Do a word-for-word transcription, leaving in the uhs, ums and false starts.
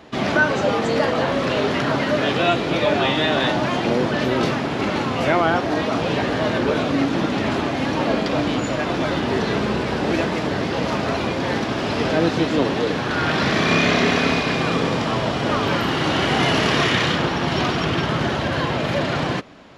แล้วครับ还是去这种队。